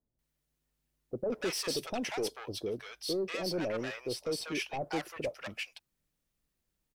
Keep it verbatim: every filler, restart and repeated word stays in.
The basis for the transport of goods is and remains the socially average production.